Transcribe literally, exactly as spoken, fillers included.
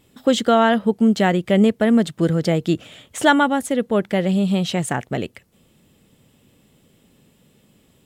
खुशगवार हुक्म जारी करने पर मजबूर हो जाएगी। इस्लामाबाद से रिपोर्ट कर रहे हैं शहजाद मलिक।